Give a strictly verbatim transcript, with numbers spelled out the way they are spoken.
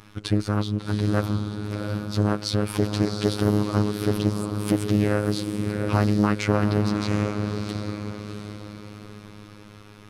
two thousand eleven, so that's uh, fifty, just over fifty, fifty years, hiding my trident.